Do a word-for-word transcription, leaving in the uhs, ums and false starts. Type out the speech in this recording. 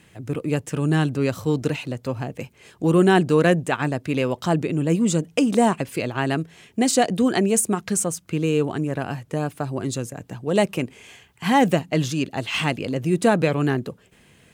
برؤية رونالدو يخوض رحلته هذه. ورونالدو رد على بيليه وقال بأنه لا يوجد أي لاعب في العالم نشأ دون أن يسمع قصص بيليه وأن يرى أهدافه وإنجازاته، ولكن هذا الجيل الحالي الذي يتابع رونالدو